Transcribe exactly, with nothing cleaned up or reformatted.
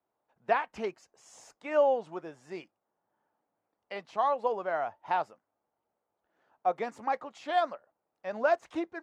That takes skills with a Z. And Charles Oliveira has them. Against Michael Chandler. And let's keep in